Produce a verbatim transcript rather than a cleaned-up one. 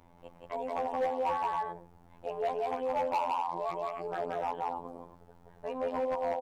อันนี้คนละอย่างอย่างเงี้ยอย่างเงี้ยที่เราบอกเนี่ยเนี่ยมามาลองเฮ้ยไม่รู้